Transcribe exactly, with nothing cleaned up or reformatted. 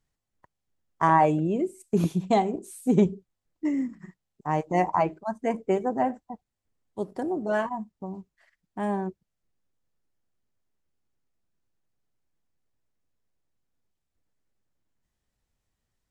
Aí sim, aí sim. Aí, de- aí com certeza deve estar botando barco. Ah,